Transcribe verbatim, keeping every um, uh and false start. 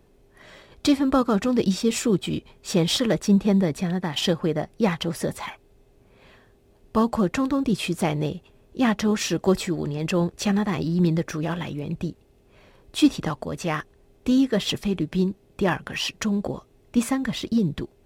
这份报告中的一些数据显示了今天的加拿大社会的亚洲色彩。包括中东地区在内，亚洲是过去五年中加拿大移民的主要来源地。具体到国家，第一个是菲律宾，第二个是中国，第三个是印度，